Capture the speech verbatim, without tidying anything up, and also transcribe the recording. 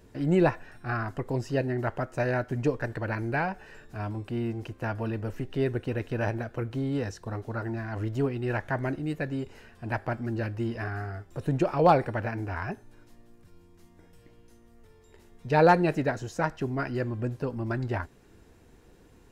Inilah uh, perkongsian yang dapat saya tunjukkan kepada anda. Uh, mungkin kita boleh berfikir, berkira-kira hendak pergi, ya, sekurang-kurangnya video ini, rakaman ini tadi uh, dapat menjadi uh, petunjuk awal kepada anda. Jalannya tidak susah, cuma ia membentuk memanjang.